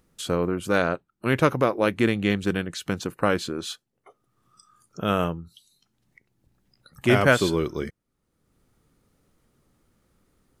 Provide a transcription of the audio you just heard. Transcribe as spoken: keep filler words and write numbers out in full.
So there's that. When you talk about like getting games at inexpensive prices, um, Game Pass, absolutely.